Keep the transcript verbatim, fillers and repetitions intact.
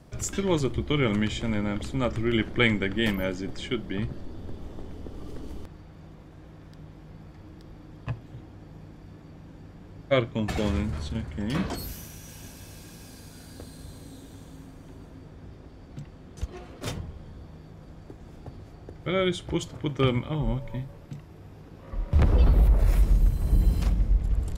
It still was a tutorial mission and I'm still not really playing the game as it should be. Car components, okay. Where are you supposed to put them? Oh, okay.